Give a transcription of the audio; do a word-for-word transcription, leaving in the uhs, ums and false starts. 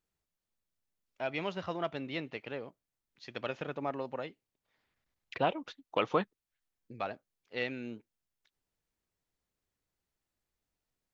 Habíamos dejado una pendiente, creo. Si te parece retomarlo por ahí. Claro, sí. ¿Cuál fue? Vale. Em,